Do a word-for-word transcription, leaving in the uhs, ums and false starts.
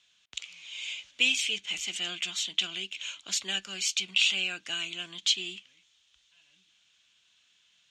Beth fydd pethau fel dros Nadolig os nag oes dim lle o gael yn y tŷ?